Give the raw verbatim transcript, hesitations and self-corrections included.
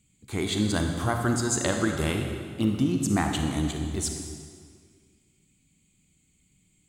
occasions and preferences every day, Indeed's matching engine is